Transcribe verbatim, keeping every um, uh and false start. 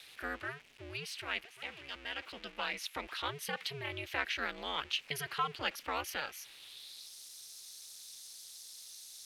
Gerber, we strive at every medical device from concept to manufacture and launch is a complex process.